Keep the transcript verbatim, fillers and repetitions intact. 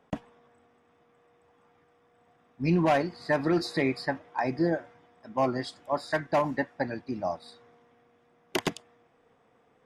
Meanwhile, several states have either abolished or struck down death penalty laws.